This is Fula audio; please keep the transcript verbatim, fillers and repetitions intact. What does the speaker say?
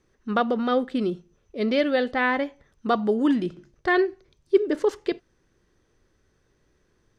Mbabba mawkini e nder weltare, Mbabba wulli tan yimɓe fof keɓ